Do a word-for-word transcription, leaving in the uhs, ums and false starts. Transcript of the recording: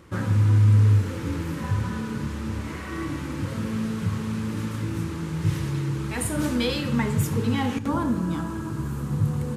Essa no meio mais escurinha é a Joaninha.